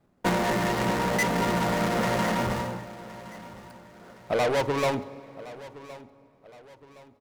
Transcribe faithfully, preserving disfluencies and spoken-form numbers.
Hello, welcome along. Hello, welcome along. Hello, welcome along.